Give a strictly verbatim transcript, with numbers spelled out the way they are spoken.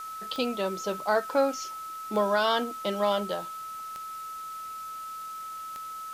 kingdoms of Arcos, Moran, and Ronda.